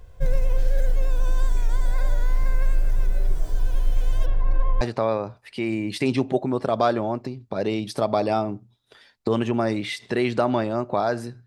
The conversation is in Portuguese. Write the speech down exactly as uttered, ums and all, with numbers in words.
Eu tava, fiquei, estendi um pouco o meu trabalho ontem, parei de trabalhar em torno de umas três da manhã, quase.